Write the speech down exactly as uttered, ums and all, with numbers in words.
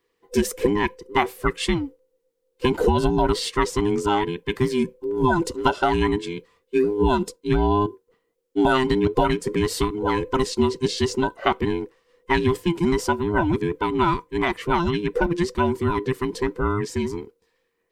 disconnect. That friction can cause a lot of stress and anxiety because you want the high energy. You want your mind and your body to be a certain way, but it's not, it's just not happening. And you're thinking there's something wrong with you, but no, in actuality, you're probably just going through a different temporary season.